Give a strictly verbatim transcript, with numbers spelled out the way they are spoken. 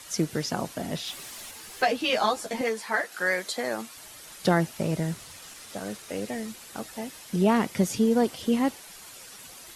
super selfish. But he also, his heart grew too. Darth Vader. Darth Vader. Okay. Yeah, because he, like, he had